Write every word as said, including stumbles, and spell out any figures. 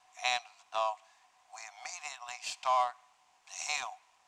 hand of the dog, we immediately start to heal.